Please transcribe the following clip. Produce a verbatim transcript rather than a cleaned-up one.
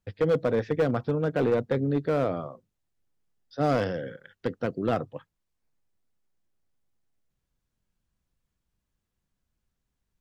es que me parece que además tiene una calidad técnica, ¿sabes? Espectacular, pues.